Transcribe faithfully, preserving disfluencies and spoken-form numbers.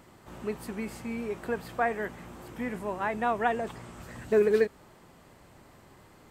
Mitsubishi Eclipse Spider. It's beautiful. I know, right? Look, look, look, look.